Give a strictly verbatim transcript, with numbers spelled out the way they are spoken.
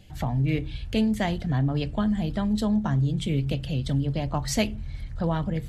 防禦、經濟同埋貿易關係當中扮演住極其重要嘅角色。佢話佢哋